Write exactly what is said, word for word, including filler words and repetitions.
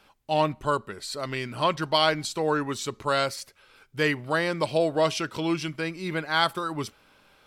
on purpose. I mean, Hunter Biden's story was suppressed. They ran the whole Russia collusion thing even after it was